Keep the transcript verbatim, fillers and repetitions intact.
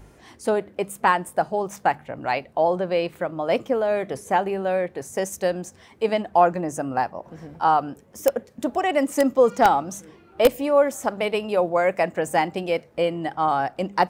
So it, it spans the whole spectrum, right? All the way from molecular to cellular to systems, even organism level. Mm-hmm. um, so to put it in simple terms, if you're submitting your work and presenting it in, uh, in at